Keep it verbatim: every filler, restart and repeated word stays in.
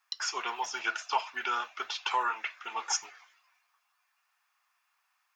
Oder muss ich jetzt doch wieder BitTorrent benutzen?